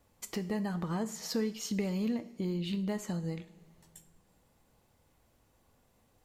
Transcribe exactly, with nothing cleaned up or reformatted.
Dan Arbraz, Solix Sibéril et Gilda Serzel.